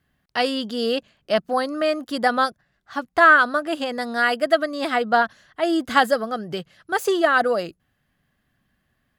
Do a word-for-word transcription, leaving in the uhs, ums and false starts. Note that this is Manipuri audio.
ꯑꯩꯒꯤ ꯑꯦꯄꯣꯏꯟꯠꯃꯦꯟꯠꯀꯤꯗꯃꯛ ꯍꯞꯇꯥ ꯑꯃꯒ ꯍꯦꯟꯅ ꯉꯥꯏꯒꯗꯕꯅꯤ ꯍꯥꯏꯕ ꯑꯩ ꯊꯥꯖꯕ ꯉꯝꯗꯦ꯫ ꯃꯁꯤ ꯌꯥꯔꯣꯏ꯫